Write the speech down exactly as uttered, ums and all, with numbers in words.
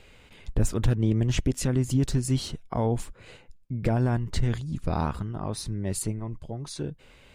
Das Unternehmen spezialisierte sich auf Galanteriewaren aus Messing und Bronze.